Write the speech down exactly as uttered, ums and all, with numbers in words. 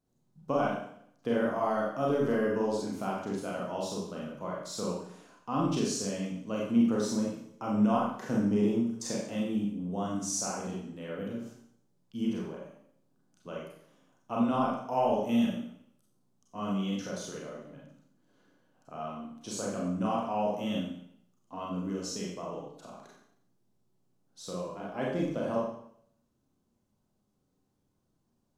But there are other variables and factors that are also playing a part. So I'm just saying, like me personally, I'm not committing to any one-sided narrative either way. Like, I'm not all in on the interest rate argument. Um, just like I'm not all in on the real estate bubble talk. So I, I think the help